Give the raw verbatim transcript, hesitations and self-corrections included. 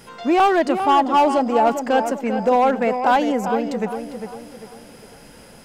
We are at a farmhouse on the outskirts of Indore where Thai is going to be